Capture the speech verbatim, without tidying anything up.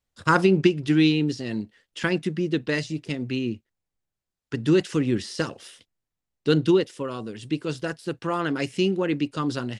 having big dreams and trying to be the best you can be, but do it for yourself. Don't do it for others, because that's the problem. I think when it becomes unhealthy,